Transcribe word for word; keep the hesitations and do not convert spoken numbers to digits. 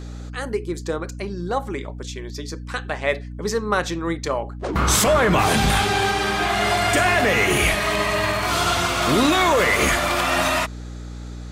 And it gives Dermot a lovely opportunity to pat the head of his imaginary dog. Simon! Danny! Louis!